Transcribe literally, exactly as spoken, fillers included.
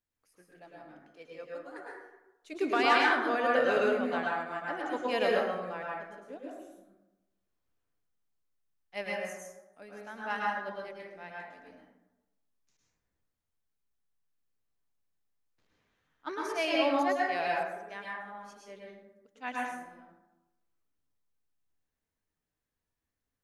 Kusur dilemem geliyor bana. Çünkü, Çünkü bayağı bu arada ölmüyorlar normalde ama çok yaralanıyorlar, hatırlıyor musun? Evet. evet. O yüzden ben olabilirim belki bir güne. Ama şey, şey olacak ya, yani falan şeyleri uçarsın.